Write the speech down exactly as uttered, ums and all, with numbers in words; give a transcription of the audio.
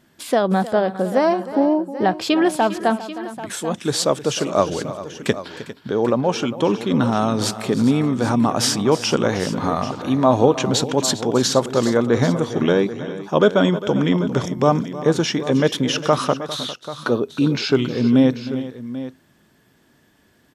מסר מהפרק הזה הוא להקשיב לסבתא. בפרט לסבתא של ארוול. כן, בעולמו של טולקין הזקנים והמעשיות שלהם, האימהות שמספרות סיפורי סבתא לילדיהם וכולי, הרבה פעמים טומנים בחובם איזושהי אמת נשכחת, גרעין של אמת,